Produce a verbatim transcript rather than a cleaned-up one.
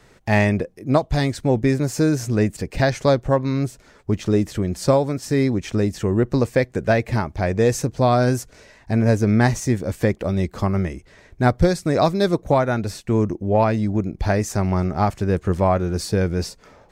And not paying small businesses leads to cash flow problems, which leads to insolvency, which leads to a ripple effect that they can't pay their suppliers, and it has a massive effect on the economy. Now, personally, I've never quite understood why you wouldn't pay someone after they've provided a service